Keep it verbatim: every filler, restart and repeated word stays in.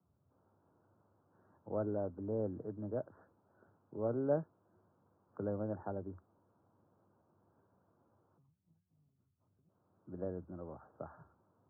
ولا بلال ابن جأش ولا سليمان الحلبي؟ بلال ابن رباح، صح.